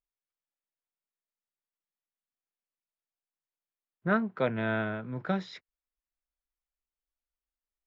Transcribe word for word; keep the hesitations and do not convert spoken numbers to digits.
なんかね、昔